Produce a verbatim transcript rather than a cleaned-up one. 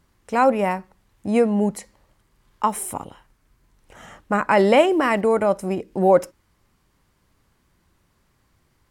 Claudia, je moet afvallen. Maar alleen maar door dat woord